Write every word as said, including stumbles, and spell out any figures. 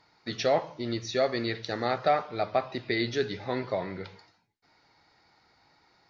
Di ciò iniziò a venir chiamata la "Patti Page di Hong Kong".